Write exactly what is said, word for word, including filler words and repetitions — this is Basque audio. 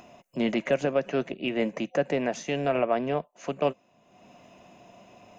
Nire ikasle batzuek identitate nazionala baino futbol